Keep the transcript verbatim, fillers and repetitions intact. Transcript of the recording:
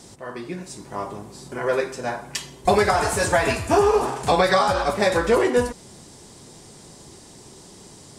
Barbie, you have some problems. And I relate to that. Oh my god, it says ready. Oh my god, okay, we're doing this.